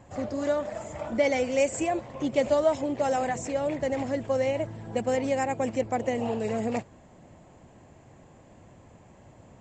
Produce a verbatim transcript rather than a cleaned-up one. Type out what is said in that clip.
Futuro de la Iglesia y que todos junto a la oración tenemos el poder de poder llegar a cualquier parte del mundo y nos hemos